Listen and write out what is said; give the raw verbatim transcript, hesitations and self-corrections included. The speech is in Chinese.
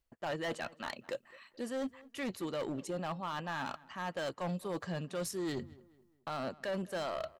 到底是在讲哪一个？就是剧组的舞监的话，那他的工作可能就是呃跟着